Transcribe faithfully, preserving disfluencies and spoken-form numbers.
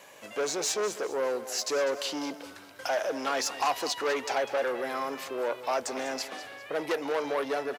Businesses that will still keep a, a nice office-grade typewriter around for odds and ends. But I'm getting more and more younger